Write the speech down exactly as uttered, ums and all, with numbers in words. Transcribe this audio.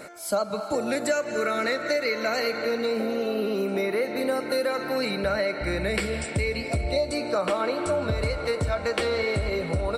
सब भुल जा पुराने तेरे लायक नहीं, मेरे बिना तेरा कोई नायक नहीं। तेरी अक्के दी कहानी तू मेरे ते छड्ड दे, हुण